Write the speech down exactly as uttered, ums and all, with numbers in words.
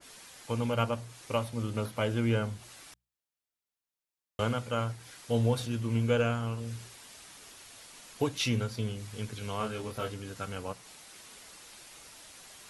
Quando eu morava próximo dos meus pais, eu ia semana pra. O almoço de domingo era rotina, assim, entre nós. Eu gostava de visitar minha avó.